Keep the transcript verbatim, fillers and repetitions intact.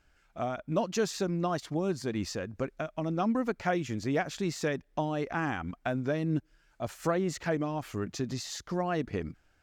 Uh, not just some nice words that he said, but uh, on a number of occasions, he actually said, I am, and then a phrase came after it to describe him.